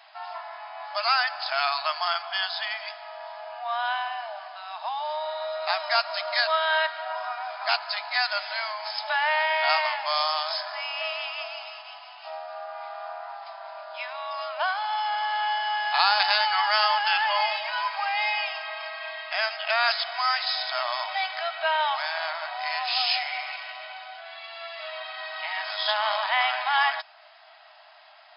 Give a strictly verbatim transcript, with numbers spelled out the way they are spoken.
But I tell them I'm busy. While the whole I've got to get, got to get a new alibi. You lie. I hang around at home and ask myself, think about where is she? And I'll hang my